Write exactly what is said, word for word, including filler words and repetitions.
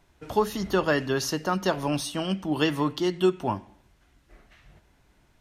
Je profiterai de cette intervention pour évoquer deux points.